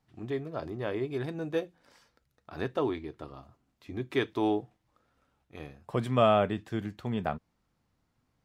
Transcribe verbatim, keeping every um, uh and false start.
문제 있는 거 아니냐 얘기를 했는데 안 했다고 얘기했다가 뒤늦게 또 예. 거짓말이 들통이 난